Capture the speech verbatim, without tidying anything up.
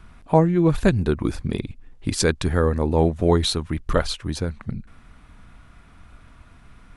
"Are you offended with me?" he said to her in a low voice of repressed resentment.